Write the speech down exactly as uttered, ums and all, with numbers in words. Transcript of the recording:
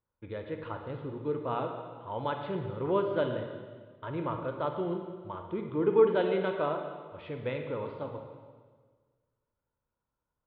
भुरग्याचें खातें सुरू करपाक हांव मातशें नर्वोझ जाल्लें आनी म्हाका तातूंत मातूय गडबड जाल्ली नाका अशें बँक वेवस्थापक